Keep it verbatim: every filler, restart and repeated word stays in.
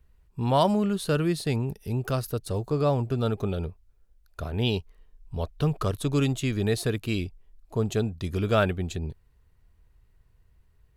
మామూలు సర్వీసింగ్ ఇంకాస్త చౌకగా ఉంటుందనుకున్నాను, కానీ మొత్తం ఖర్చు గురించి వినేసరికి కొంచెం దిగులుగా అనిపించింది.